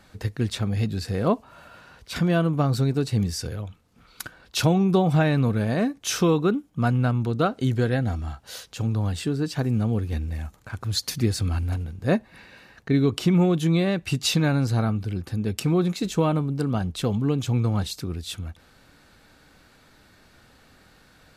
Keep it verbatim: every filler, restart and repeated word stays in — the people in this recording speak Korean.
댓글 참여해 주세요. 참여하는 방송이 더 재밌어요. 정동하의 노래 추억은 만남보다 이별에 남아. 정동하 씨 요새 잘 있나 모르겠네요. 가끔 스튜디오에서 만났는데. 그리고 김호중의 빛이 나는 사람 들을 텐데 김호중 씨 좋아하는 분들 많죠. 물론 정동하 씨도 그렇지만.